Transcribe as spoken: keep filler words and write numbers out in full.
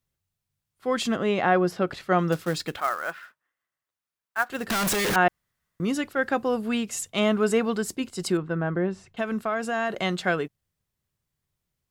Fortunately, I was hooked from the first guitar riff. After the concert, I did music for a couple of weeks and was able to speak to two of the members, Kevin Farzad and Charlie.